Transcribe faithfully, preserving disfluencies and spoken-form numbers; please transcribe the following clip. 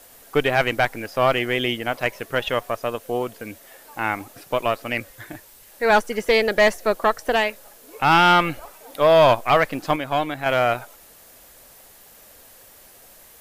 good to have him back in the side. He really, you know, takes the pressure off us other forwards, and um, spotlight's on him. Who else did you see in the best for Crocs today? Um, oh, I reckon Tommy Holman had a